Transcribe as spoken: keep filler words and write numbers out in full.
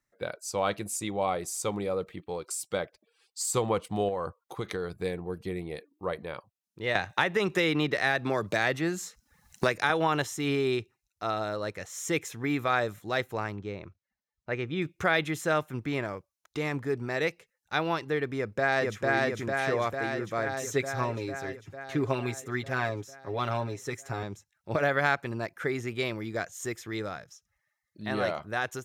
that. So I can see why so many other people expect so much more quicker than we're getting it right now. Yeah, I think they need to add more badges. Like, I want to see uh, like a six revive lifeline game. Like, if you pride yourself in being a damn good medic, I want there to be a badge, a badge, and badge, show off badge, that you revived badge, six badge, homies, badge, or badge, two badge, homies three badge, times, badge, or one homie six badge. times. Whatever happened in that crazy game where you got six revives. And, yeah. like, that's a